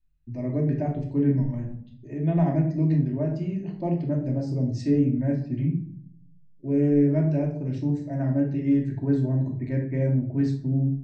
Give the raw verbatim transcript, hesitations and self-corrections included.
الدرجات بتاعته في كل المواد. ان انا عملت لوجن دلوقتي، اخترت ماده مثلا سي ماث ثلاثة، وببدا ادخل اشوف انا عملت ايه في كويز واحد، كنت جايب كام، وكويز اتنين.